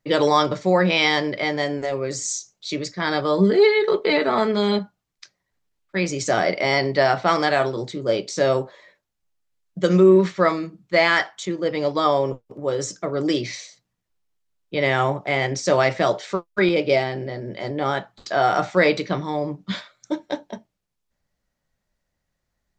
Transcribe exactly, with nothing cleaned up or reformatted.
we got along beforehand, and then there was, she was kind of a little bit on the crazy side, and uh, found that out a little too late. So the move from that to living alone was a relief, you know, and so I felt free again and, and not uh, afraid to come home.